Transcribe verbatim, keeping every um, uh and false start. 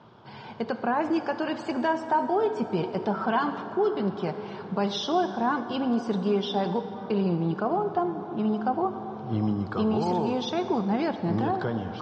Это праздник, который всегда с тобой теперь. Это храм в Кубинке. Большой храм имени Сергея Шойгу. Или имени кого он там? Имени кого? Имени кого? Имени Сергея Шойгу, наверное, Нет, да? Конечно.